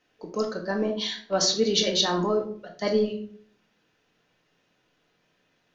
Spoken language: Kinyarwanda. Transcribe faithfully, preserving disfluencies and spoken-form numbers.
ngo Paul Kagame babasubirije ijambo batari